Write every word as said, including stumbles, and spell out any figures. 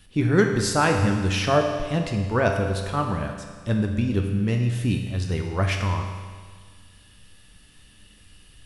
He heard beside him the sharp, panting breath of his comrades and the beat of many feet as they rushed on.